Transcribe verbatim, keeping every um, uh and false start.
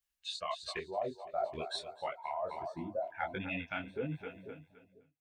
start to stabilize. That looks quite hard to see that happening anytime soon.